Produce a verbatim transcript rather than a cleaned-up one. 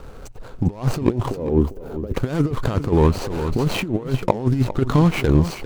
blossom enclosed, like that of Catullus, once you work all these precautions.